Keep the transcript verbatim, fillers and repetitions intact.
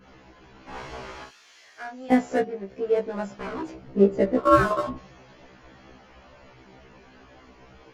А мне особенно приятно вас видеть, ведь это правда.